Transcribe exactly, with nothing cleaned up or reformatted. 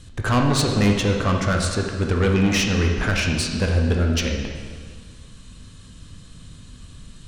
The calmness of nature contrasted with the revolutionary passions that had been unchained.